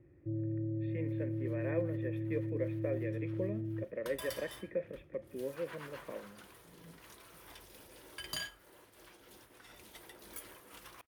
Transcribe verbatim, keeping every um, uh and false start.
S'incentivarà una gestió forestal i agrícola que preveja pràctiques respectuoses amb la fauna.